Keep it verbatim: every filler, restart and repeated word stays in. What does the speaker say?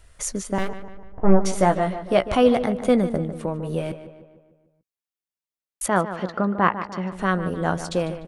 This was that, bright as ever, yet paler and thinner than the former year. Self had gone back to her family last year.